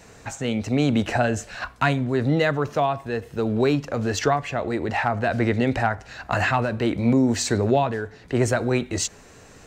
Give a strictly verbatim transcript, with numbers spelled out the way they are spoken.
Fascinating to me because I would have never thought that the weight of this drop shot weight would have that big of an impact on how that bait moves through the water, because that weight is